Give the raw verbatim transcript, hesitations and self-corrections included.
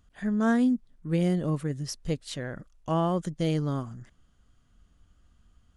Her mind ran over this picture all the day long.